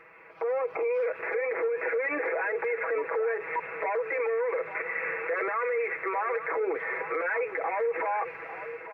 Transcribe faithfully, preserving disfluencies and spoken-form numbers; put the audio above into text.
Hier fünf und fünf, ein bisschen kurz, Baltimore. Der Name ist Markus, Mike Alpha